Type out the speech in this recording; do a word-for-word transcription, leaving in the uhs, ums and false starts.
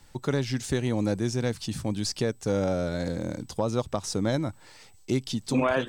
Au collège Jules Ferry, on a des élèves qui font du skate euh, trois heures par semaine et qui tombent, ouais,